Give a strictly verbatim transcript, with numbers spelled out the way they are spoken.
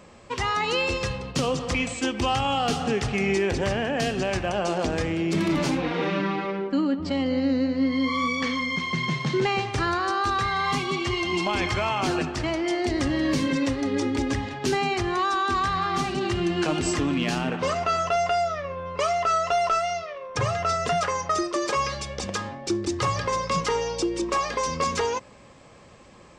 तो किस बात की है लड़ाई? तू चल मैं आई, माय गॉड, चल मैं आई, कम सून यार।